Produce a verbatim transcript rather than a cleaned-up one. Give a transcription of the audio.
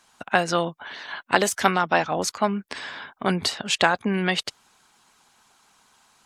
Also, alles kann dabei rauskommen und starten möchte